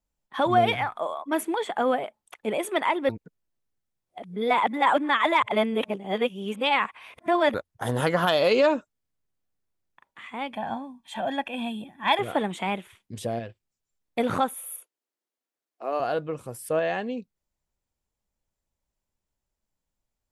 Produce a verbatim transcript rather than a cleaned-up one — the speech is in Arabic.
هو لا. ايه؟ ما اسموش هو الاسم القلب. لا لا، قلنا علاء لان كان هذا يذاع. هو لا يعني حاجة حقيقية. حاجة، اه مش هقول لك ايه هي، عارف لا ولا مش عارف؟ مش عارف. الخس. اه قلب الخصاية يعني.